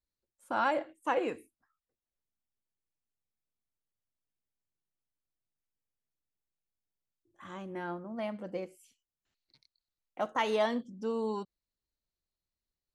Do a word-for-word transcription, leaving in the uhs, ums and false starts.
Sai, sai isso. Ai, não, não lembro desse. É o Taeyang do.